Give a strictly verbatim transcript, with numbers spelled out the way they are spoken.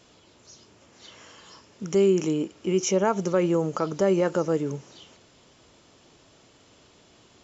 dali вечера вдвоем когда я говорю